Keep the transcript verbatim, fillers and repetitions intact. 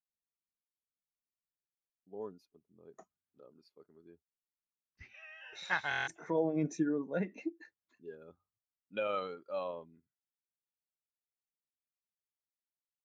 Lauren spent the night. No, I'm just fucking with you. Crawling into your leg? Yeah. No, um...